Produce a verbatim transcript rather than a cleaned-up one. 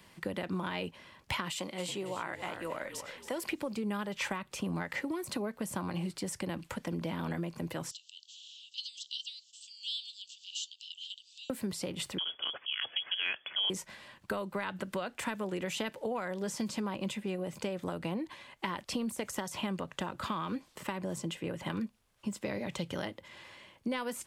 good at my passion as you are at yours. Those people do not attract teamwork. Who wants to work with someone who's just going to put them down or make them feel stupid? From stage three, go grab the book, Tribal Leadership, or listen to my interview with Dave Logan at team success handbook dot com. Fabulous interview with him. He's very articulate. Now, as